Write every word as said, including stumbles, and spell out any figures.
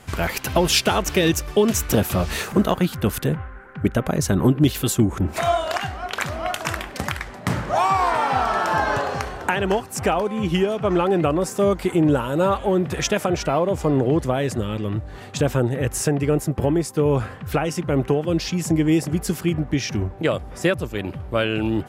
gebracht. Aus Staatsgeld und Treffer. Und auch ich durfte mit dabei sein und mich versuchen. Eine Mordsgaudi hier beim Langen Donnerstag in Lana und Stefan Stauder von Rot-Weißen Adlern. Stefan, jetzt sind die ganzen Promis da fleißig beim Torwandschießen gewesen. Wie zufrieden bist du? Ja, sehr zufrieden, weil